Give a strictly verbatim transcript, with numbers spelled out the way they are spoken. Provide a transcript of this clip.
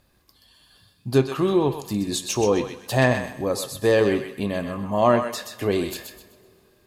The crew of the destroyed tank was buried in an unmarked grave.